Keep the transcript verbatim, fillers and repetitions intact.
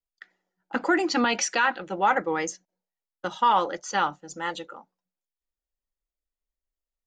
According to Mike Scott of the Waterboys, the hall itself is magical.